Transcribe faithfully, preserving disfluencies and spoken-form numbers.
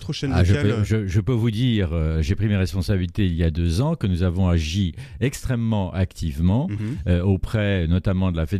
trop chaîne ah, vocale. Je peux, je, je peux vous dire, euh, j'ai pris mes responsabilités il y a deux ans, que nous avons agi extrêmement activement mm-hmm. euh, auprès notamment de la Fédération